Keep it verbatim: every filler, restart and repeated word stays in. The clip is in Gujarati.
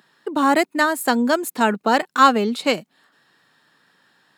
ભારતના સંગમ સ્થળ પર આવેલ છે.